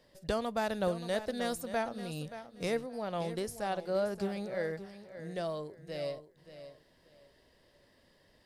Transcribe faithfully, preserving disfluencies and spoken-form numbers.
Don't nobody know Don't nothing nobody else know about nothing me. Else about me. Everyone on Everyone this side of God's green earth know that